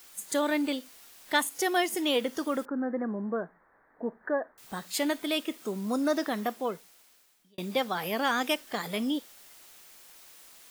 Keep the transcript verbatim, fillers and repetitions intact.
റെസ്റ്റോറന്റിൽ കസ്റ്റമേഴ്സിനെ എടുത്തു കൊടുക്കുന്നതിന് മുമ്പ് കുക്ക് ഭക്ഷണത്തിലേക്ക് തുമ്മുന്നത് കണ്ടപ്പോൾ എന്റെ വയറാകെ കലങ്ങി.